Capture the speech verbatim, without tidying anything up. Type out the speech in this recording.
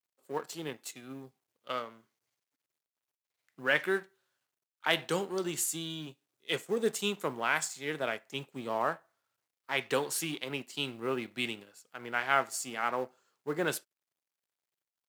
fourteen and two um, record, I don't really see, if we're the team from last year that I think we are, I don't see any team really beating us. I mean, I have Seattle. We're going to